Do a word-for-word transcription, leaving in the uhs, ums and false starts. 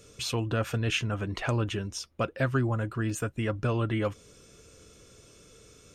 universal definition of intelligence, but everyone agrees that the ability of